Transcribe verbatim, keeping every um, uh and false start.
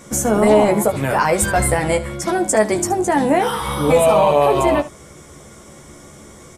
네, 그래서 네. 그 아이스박스 안에 천 원짜리 천장을 해서 편지를